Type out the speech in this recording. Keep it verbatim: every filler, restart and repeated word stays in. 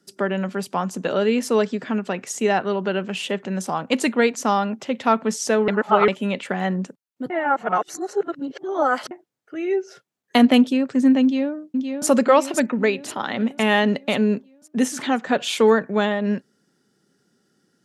burden of responsibility. So like you kind of like see that little bit of a shift in the song. It's a great song. TikTok was so before making it trend. Please. And thank you, please and thank you. Thank you. So the girls have a great time, and and this is kind of cut short when